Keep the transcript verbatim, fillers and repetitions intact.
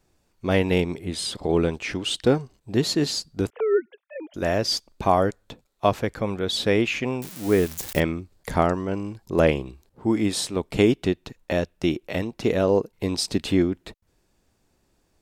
My name is Roland Schuster. This is the third and last part of a conversation with M. Carmen Lane, who is located at the N T L Institute.